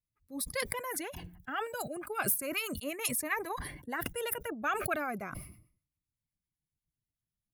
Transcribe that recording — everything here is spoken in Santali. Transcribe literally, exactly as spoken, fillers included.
ᱯᱩᱥᱴᱟᱹᱜ ᱠᱟᱱᱟ ᱡᱮ ᱟᱢ ᱫᱚ ᱩᱱᱠᱩᱣᱟᱜ ᱥᱮᱨᱮᱧ ᱮᱱᱮᱡ ᱥᱮᱬᱟ ᱫᱚ ᱞᱟᱹᱠᱛᱤ ᱞᱮᱠᱟᱛᱮ ᱵᱟᱢ ᱠᱚᱨᱟᱣ ᱮᱫᱟ ᱾